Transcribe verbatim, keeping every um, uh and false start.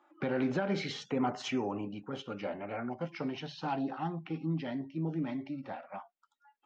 Per realizzare sistemazioni di questo genere erano perciò necessari anche ingenti movimenti di terra.